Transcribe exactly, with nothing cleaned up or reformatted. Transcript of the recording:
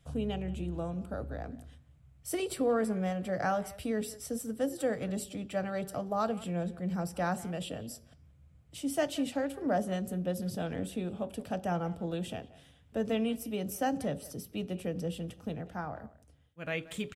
Clean Energy Loan Program. City Tourism Manager Alex Pierce says the visitor industry generates a lot of Juneau's greenhouse gas emissions. She said she's heard from residents and business owners who hope to cut down on pollution, but there needs to be incentives to speed the transition to cleaner power. What I keep